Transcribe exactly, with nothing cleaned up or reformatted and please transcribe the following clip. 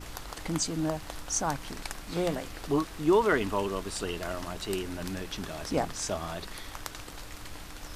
the consumer psyche, really. Well, you're very involved, obviously, at R M I T in the merchandising yeah. side.